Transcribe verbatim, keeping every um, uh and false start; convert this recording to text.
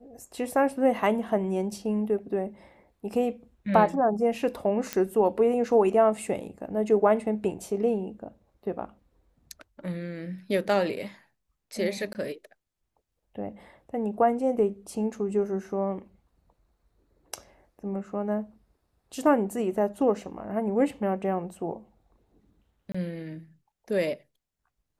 其实三十岁还很年轻，对不对？你可以把这嗯。两件事同时做，不一定说我一定要选一个，那就完全摒弃另一个，对吧？嗯，有道理，其实是嗯，可以的。对。但你关键得清楚，就是说，怎么说呢？知道你自己在做什么，然后你为什么要这样做。嗯，对。